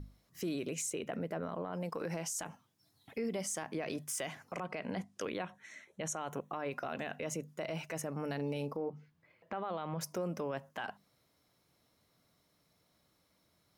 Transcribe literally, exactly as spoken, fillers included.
fiilis siitä, mitä me ollaan niin kuin yhdessä, yhdessä ja itse rakennettu ja, ja saatu aikaan. Ja, ja sitten ehkä semmoinen, niin kuin, tavallaan musta tuntuu, että